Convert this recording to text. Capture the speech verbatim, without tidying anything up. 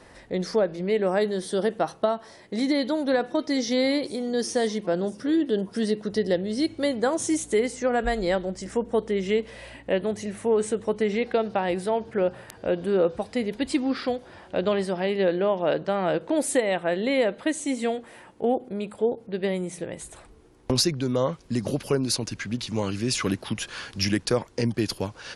Une fois abîmée, l'oreille ne se répare pas. L'idée est donc de la protéger. Il ne s'agit pas non plus de ne plus écouter de la musique, mais d'insister sur la manière dont il faut protéger, dont il faut se protéger, comme par exemple de porter des petits bouchons dans les oreilles lors d'un concert. Les précisions au micro de Bérénice Lemestre. On sait que demain, les gros problèmes de santé publique ils vont arriver sur l'écoute du lecteur M P trois.